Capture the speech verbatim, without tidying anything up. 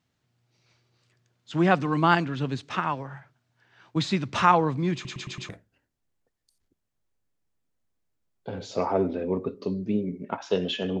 So we have the reminders of his power. We see the power of mutual. الصراحة الورك الطبي من أحسن المشاريع